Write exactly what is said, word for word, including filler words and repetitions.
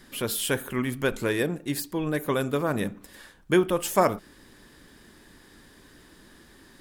przez trzech króli w Betlejem i wspólne kolędowanie. Był to czwarty